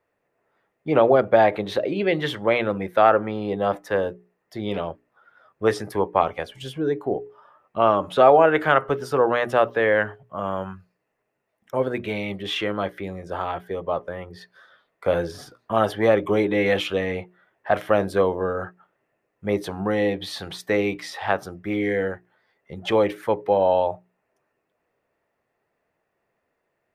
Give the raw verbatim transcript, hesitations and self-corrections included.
you know, went back and just even just randomly thought of me enough to, to you know, listen to a podcast, which is really cool. Um, so I wanted to kind of put this little rant out there um, over the game, just share my feelings of how I feel about things. Because, honestly, we had a great day yesterday, had friends over, made some ribs, some steaks, had some beer, enjoyed football.